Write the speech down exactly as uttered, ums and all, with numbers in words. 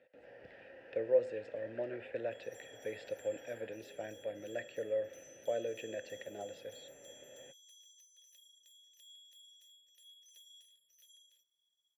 The roses are monophyletic based upon evidence found by molecular phylogenetic analysis.